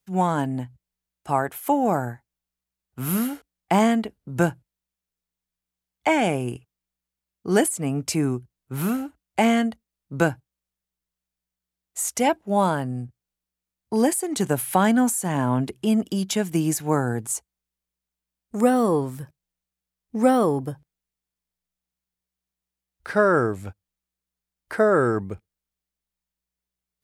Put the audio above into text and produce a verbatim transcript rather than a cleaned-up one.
one. Part four. V and B. A. Listening to V and B. Step one. Listen to the final sound in each of these words. Rove, robe. Curve, curb.